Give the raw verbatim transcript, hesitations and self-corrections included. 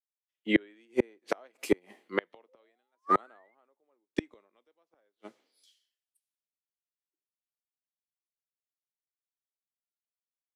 Y hoy dije, ¿sabes qué? Me he portado bien en la semana, vamos a no como el gustico, ¿no? ¿No te pasa eso?